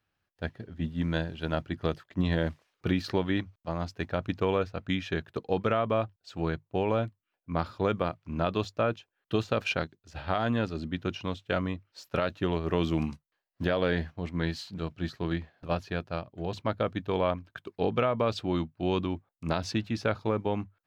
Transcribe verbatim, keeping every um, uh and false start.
tak vidíme, že napríklad v knihe Príslovy v dvanástej kapitole sa píše, kto obrába svoje pole, má chleba nadostač, to sa však zháňa za zbytočnosťami, stratil rozum. Ďalej môžeme ísť do Príslovy dvadsiata ôsma kapitola. Kto obrába svoju pôdu, nasytí sa chlebom,